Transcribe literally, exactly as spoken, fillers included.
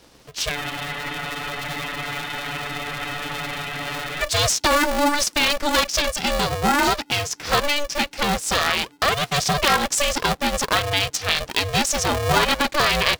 Star Wars fan collections in the world is coming to Kelsey. Artificial Galaxies opens on May tenth, and this is a one-of-a-kind